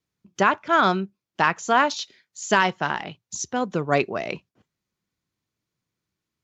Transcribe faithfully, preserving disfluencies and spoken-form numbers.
dot com backslash sci-fi, spelled the right way.